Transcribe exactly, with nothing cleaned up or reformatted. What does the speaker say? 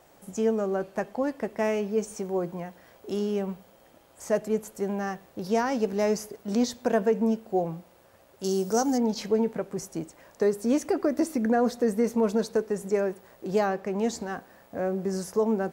сделала такой, какая есть сегодня. И, соответственно, я являюсь лишь проводником. И главное, ничего не пропустить. То есть есть какой-то сигнал, что здесь можно что-то сделать. Я, конечно, безусловно,